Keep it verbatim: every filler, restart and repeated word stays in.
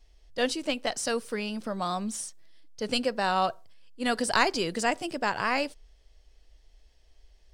Don't you think that's so freeing for moms to think about, you know, because I do, because I think about, I